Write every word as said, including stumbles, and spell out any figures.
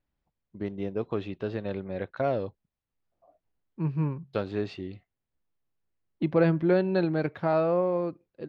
vendiendo cositas en el mercado. Ujú. Entonces sí. Y por ejemplo, en el mercado,